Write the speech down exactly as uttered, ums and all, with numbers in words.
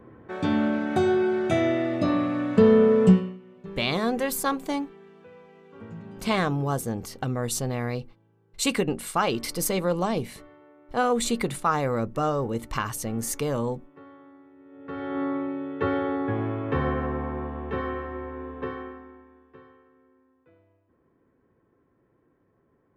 Band or something? Tam wasn't a mercenary. She couldn't fight to save her life. Oh, she could fire a bow with passing skill.